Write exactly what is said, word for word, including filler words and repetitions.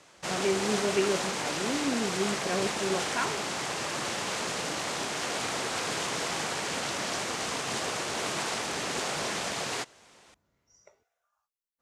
Talvez desenvolver em outro país, ir para outro local.